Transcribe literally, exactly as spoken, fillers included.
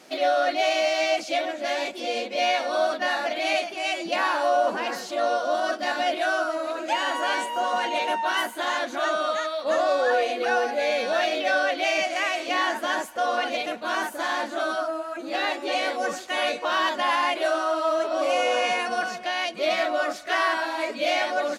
Люли, чем же тебе удобрить, я угощу, удобрю, я за столик посажу. Ой, люли, ой, люли, я за столик посажу, я девушкой подарю. Девушка, девушка, девушка.